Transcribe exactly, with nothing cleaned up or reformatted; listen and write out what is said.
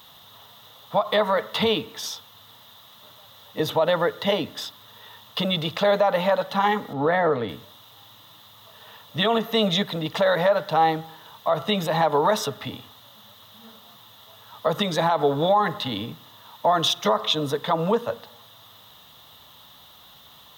Whatever it takes is whatever it takes. Can you declare that ahead of time? Rarely. The only things you can declare ahead of time are things that have a recipe, or things that have a warranty, or instructions that come with it.